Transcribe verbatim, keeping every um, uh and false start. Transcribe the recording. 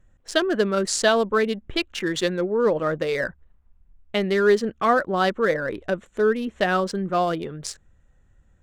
Some of the most celebrated pictures in the world are there, and there is an art library of thirty thousand volumes.